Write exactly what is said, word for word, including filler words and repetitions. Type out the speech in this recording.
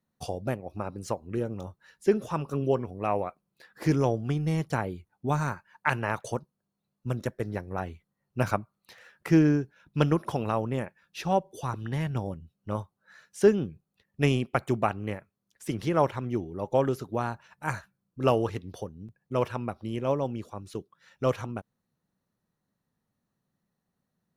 ขอแบ่งออกมาเป็นสองเรื่องเนาะซึ่งความกังวลของเราอ่ะคือเราไม่แน่ใจว่าอนาคตมันจะเป็นอย่างไรนะครับคือมนุษย์ของเราเนี่ยชอบความแน่นอนเนาะซึ่งในปัจจุบันเนี่ยสิ่งที่เราทำอยู่เราก็รู้สึกว่าอ่ะเราเห็นผลเราทำแบบนี้แล้วเรามีความสุขเราทำแบบ